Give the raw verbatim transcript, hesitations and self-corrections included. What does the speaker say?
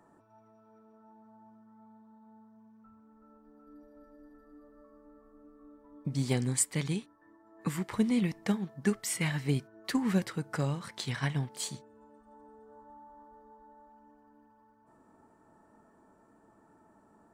Bien installé, vous prenez le temps d'observer tout votre corps qui ralentit.